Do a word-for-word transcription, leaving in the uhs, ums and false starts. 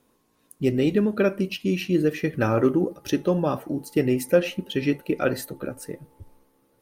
Je nejdemokratičtější ze všech národů a přitom má v úctě nejstarší přežitky aristokracie.